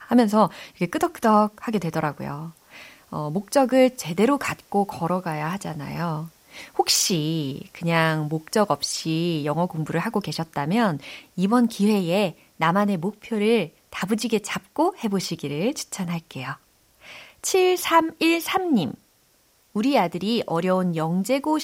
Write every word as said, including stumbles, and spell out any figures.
하면서 이렇게 끄덕끄덕 하게 되더라고요. 어, 목적을 제대로 갖고 걸어가야 하잖아요. 혹시 그냥 목적 없이 영어 공부를 하고 계셨다면 이번 기회에 나만의 목표를 다부지게 잡고 해보시기를 추천할게요. 칠삼일삼 님, 우리 아들이 어려운 영재고